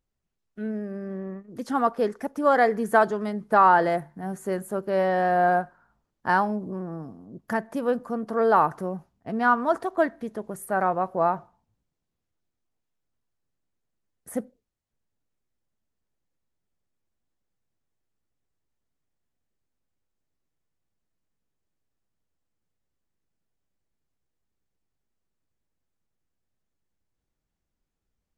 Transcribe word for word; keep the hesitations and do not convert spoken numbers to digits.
Mm, diciamo che il cattivo era il disagio mentale, nel senso che è un, un cattivo incontrollato e mi ha molto colpito questa roba qua. Se-